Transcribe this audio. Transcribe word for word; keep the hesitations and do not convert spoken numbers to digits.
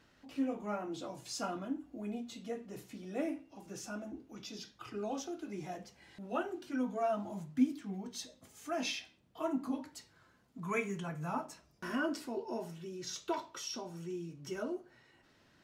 kilograms of salmon, we need to get the fillet of the salmon, which is closer to the head, one kilogram of beetroots, fresh, uncooked, grated like that, a handful of the stalks of the dill,